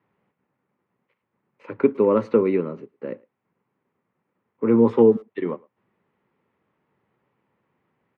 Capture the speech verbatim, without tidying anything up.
サクッと終わらせた方がいいよな、絶対。俺もそう思ってるわ。